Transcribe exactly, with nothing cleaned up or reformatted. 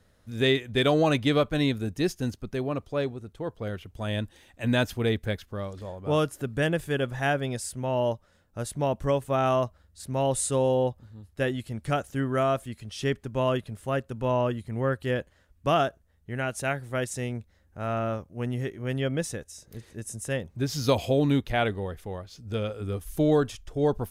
they they don't want to give up any of the distance, but they want to play what the tour players are playing, and that's what Apex Pro is all about. Well, it's the benefit of having a small a small profile, small sole mm-hmm. that you can cut through rough, you can shape the ball, you can flight the ball, you can work it, but you're not sacrificing uh, when you hit, when you have miss hits. It, it's insane. This is a whole new category for us. The the Forge Tour